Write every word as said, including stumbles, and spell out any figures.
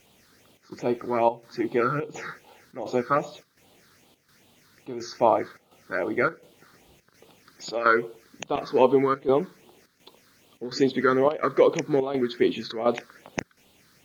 It'll take a while to get it. Not so fast. Give us five. There we go. So that's what I've been working on. All seems to be going alright. I've got a couple more language features to add.